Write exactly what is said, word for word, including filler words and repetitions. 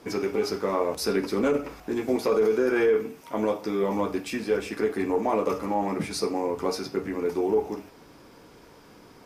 de presă ca selecționer. Din punctul ăsta de vedere am luat, am luat decizia și cred că e normală dacă nu am reușit să mă clasez pe primele două locuri.